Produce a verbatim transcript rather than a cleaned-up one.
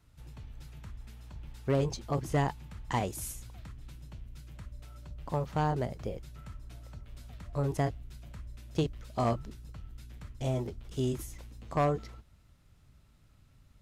range of the ice confirmed on the tip of and is called